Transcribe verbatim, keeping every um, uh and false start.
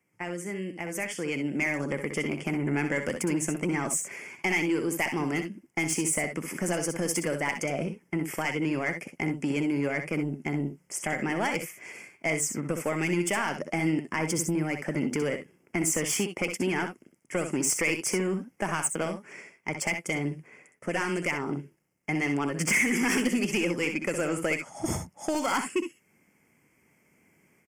I was in, I was actually in Maryland or Virginia, I can't even remember, but doing something else. And I knew it was that moment. And she said, because I was supposed to go that day and fly to New York and be in New York and, and start my life as before my new job. And I just knew I couldn't do it. And so she picked me up, drove me straight to the hospital. I checked in, put on the gown, and then wanted to turn around immediately because I was like, oh, hold on.